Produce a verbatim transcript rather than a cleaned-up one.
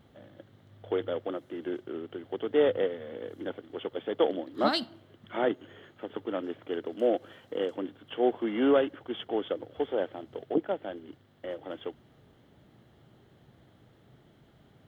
講演会を行っているということで、えー、皆さんにご紹介したいと思います。はい、はい、早速なんですけれども、えー、本日調布 ユーアイ 福祉公社の細谷さんと及川さんに、えー、お話を